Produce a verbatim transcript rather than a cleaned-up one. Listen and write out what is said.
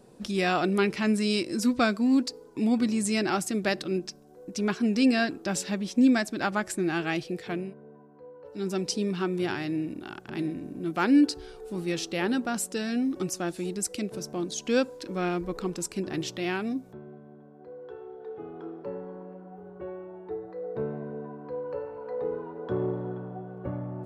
Gier und man kann sie super gut mobilisieren aus dem Bett und die machen Dinge, das habe ich niemals mit Erwachsenen erreichen können. In unserem Team haben wir ein, eine Wand, wo wir Sterne basteln und zwar für jedes Kind, was bei uns stirbt, bekommt das Kind einen Stern.